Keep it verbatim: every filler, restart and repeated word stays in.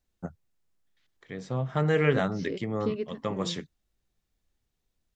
그래서 하늘을 나는 그치. 느낌은 비행기 타, 어떤 음. 것일까?